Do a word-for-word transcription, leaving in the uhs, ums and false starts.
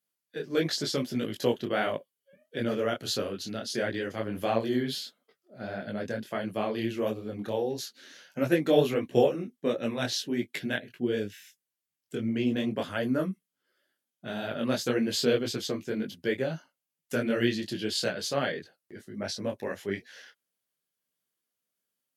it links to something that we've talked about in other episodes, and that's the idea of having values uh, and identifying values rather than goals. And I think goals are important, but unless we connect with the meaning behind them, uh, unless they're in the service of something that's bigger, then they're easy to just set aside if we mess them up or if we